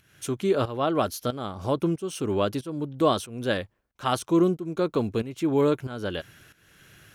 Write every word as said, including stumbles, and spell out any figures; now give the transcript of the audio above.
चुकी अहवाल वाचतना हो तुमचो सुरवातीचो मुद्दो आसूंक जाय, खास करून तुमकां कंपनीची वळख ना जाल्यार.